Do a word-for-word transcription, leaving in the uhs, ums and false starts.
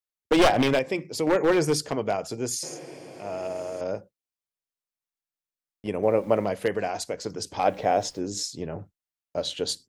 but yeah, I mean, I think so. Where, where does this come about? So this, uh, you know, one of one of my favorite aspects of this podcast is, you know, us just